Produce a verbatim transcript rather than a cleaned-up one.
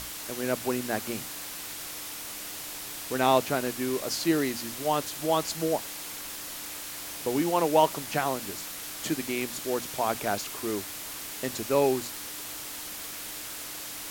and we ended up winning that game. We're now trying to do a series. He wants, wants more. But we want to welcome challenges to the Game Sports Podcast crew and to those